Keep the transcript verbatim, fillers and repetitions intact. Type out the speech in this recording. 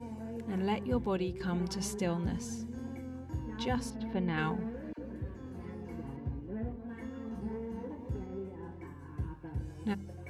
and let your body come to stillness, just for now. Now